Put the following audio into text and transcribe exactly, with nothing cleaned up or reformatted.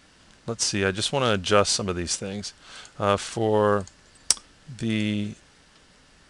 let's see, I just want to adjust some of these things. Uh, for the